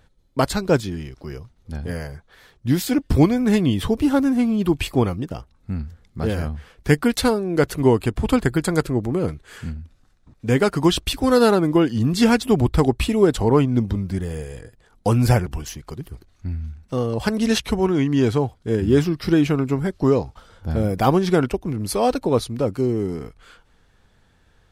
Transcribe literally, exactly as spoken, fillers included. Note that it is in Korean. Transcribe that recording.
마찬가지고요. 네. 예. 뉴스를 보는 행위, 소비하는 행위도 피곤합니다. 음, 맞아요. 예. 댓글창 같은 거, 이렇게 포털 댓글창 같은 거 보면, 음. 내가 그것이 피곤하다라는 걸 인지하지도 못하고 피로에 절어 있는 분들의 언사를 볼 수 있거든요. 음. 어, 환기를 시켜보는 의미에서, 예, 예술 큐레이션을 좀 했고요. 네. 예, 남은 시간을 조금 좀 써야 될 것 같습니다. 그,